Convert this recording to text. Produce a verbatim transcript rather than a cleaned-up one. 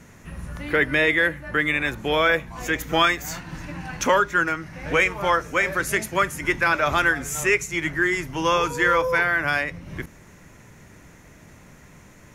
Craig Mager bringing in his boy, six points, torturing him, waiting for waiting for six points to get down to one hundred sixty degrees below zero Fahrenheit.